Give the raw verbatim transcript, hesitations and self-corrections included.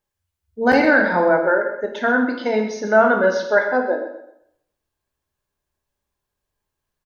Later, however, the term became synonymous for heaven.